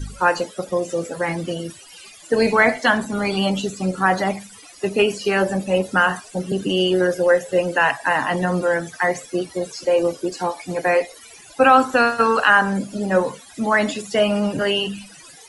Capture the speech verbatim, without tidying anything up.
project proposals around these. So we've worked on some really interesting projects, the face shields and face masks and P P E resourcing that uh, a number of our speakers today will be talking about. But also, um, you know, more interestingly,